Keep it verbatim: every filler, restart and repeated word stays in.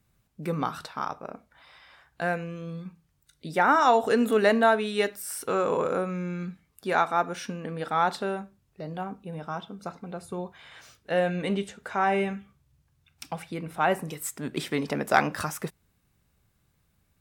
gemacht habe. Ähm, ja, auch in so Länder wie jetzt äh, ähm, die Arabischen Emirate, Länder, Emirate, sagt man das so, ähm, in die Türkei, auf jeden Fall sind jetzt, ich will nicht damit sagen, krass gefährlich.